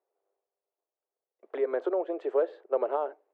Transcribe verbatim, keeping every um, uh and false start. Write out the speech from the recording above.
Bliver man så nogensinde tilfreds, når man har